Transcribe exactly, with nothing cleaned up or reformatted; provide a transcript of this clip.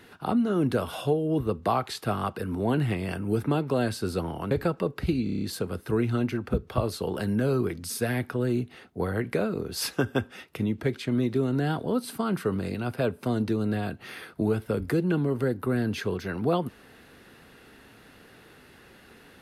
I'm known to hold the box top in one hand with my glasses on, pick up a piece of a three hundred put puzzle, and know exactly where it goes. Can you picture me doing that? Well, it's fun for me, and I've had fun doing that with a good number of our grandchildren. Well,